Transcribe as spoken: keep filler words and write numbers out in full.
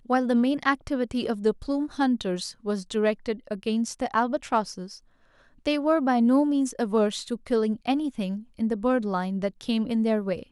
While the main activity of the plume hunters was directed against the albatrosses, they were by no means averse to killing anything in the bird line that came in their way.